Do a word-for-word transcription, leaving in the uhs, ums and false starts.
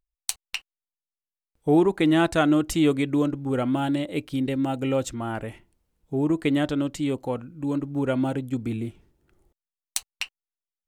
Uhuru Kenyatta notiyo gi duond bura mane e kinde mag loch mare? Uhuru Kenyatta notiyo kod duond bura mar Jubilee.